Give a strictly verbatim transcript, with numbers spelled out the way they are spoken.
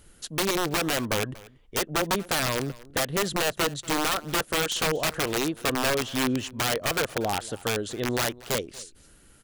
being remembered, it will be found that his methods do not differ so utterly from those used by other philosophers in like case.